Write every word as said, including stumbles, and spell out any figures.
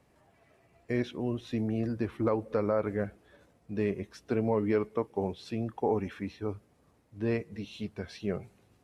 Es un símil de flauta larga de extremo abierto con cinco orificios de digitación.